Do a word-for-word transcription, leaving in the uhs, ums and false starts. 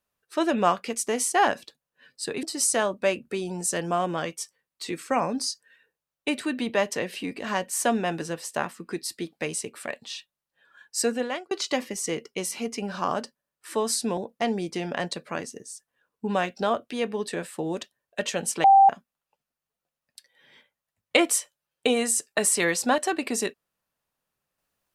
for the markets they served. So if to sell baked beans and Marmite to France, it would be better if you had some members of staff who could speak basic French. So the language deficit is hitting hard for small and medium enterprises who might not be able to afford a translator. It is a serious matter because it